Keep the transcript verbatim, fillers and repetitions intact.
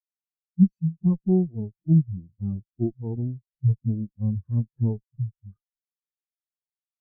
This example was injured by skateboarding, working on hard-tail skateboards.